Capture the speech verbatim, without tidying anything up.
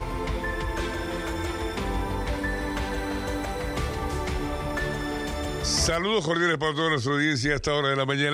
Saludos cordiales para toda nuestra audiencia a esta hora de la mañana.